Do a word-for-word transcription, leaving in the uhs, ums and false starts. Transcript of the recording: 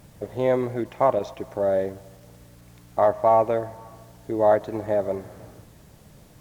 of him who taught us to pray, Our Father, who art in heaven,